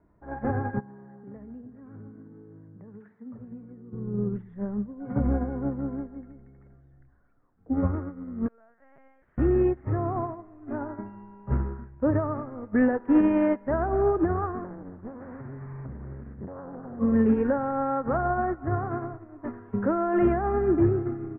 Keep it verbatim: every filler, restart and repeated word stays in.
Lila basada que li envia